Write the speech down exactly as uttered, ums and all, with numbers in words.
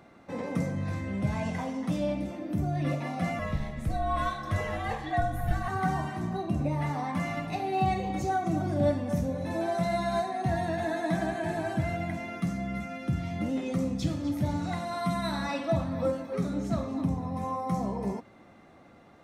Ngày anh đến với em, gió hát lòng sao cung đàn em trong vườn xuân. Nhìn chung